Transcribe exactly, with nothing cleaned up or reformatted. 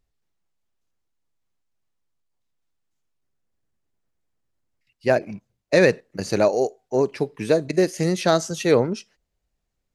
Ya evet, mesela o o çok güzel. Bir de senin şansın şey olmuş.